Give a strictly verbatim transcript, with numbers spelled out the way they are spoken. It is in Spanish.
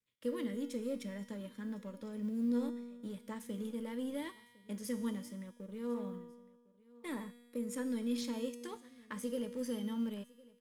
que bueno, dicho y hecho, ahora está viajando por todo el mundo y está feliz de la vida. Entonces bueno, se me ocurrió, nada, pensando en ella esto, así que le puse de nombre